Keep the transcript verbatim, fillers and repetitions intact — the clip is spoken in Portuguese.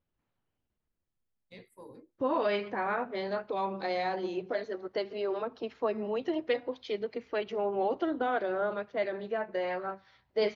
E foi. Foi, tá vendo atual, é, ali, por exemplo, teve uma que foi muito repercutido, que foi de um outro dorama, que era amiga dela,